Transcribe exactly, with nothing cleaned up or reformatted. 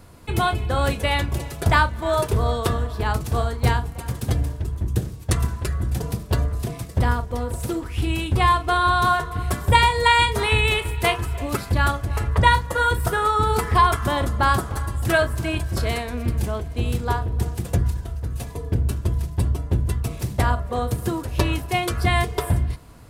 Dojdem, ta powožia voľa. Ta bol suchý javor, zelen lístek spúšťal, ta suchá vrba s rozdičem rodila. Ta bol suchý zdenčec,